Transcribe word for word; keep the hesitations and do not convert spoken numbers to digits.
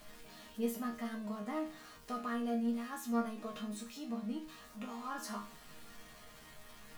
यसमा काम गर्दा तपाईलाई निराश बनाइ पठाउँछु कि भन्ने डर छ।